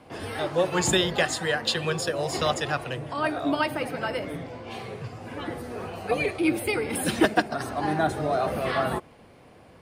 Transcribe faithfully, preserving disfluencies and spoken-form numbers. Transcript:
Uh, what was the guest reaction once it all started happening? I'm, my face went like this. Are you, are you serious? I mean, that's right up our alley.